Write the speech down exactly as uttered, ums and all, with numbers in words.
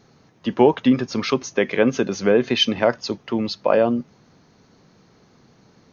Die Burg diente zum Schutz der Grenze des welfischen Herzogtums Bayern.